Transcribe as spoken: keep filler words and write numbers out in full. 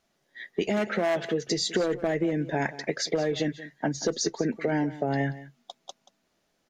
The aircraft was destroyed by the impact, explosion and subsequent ground fire.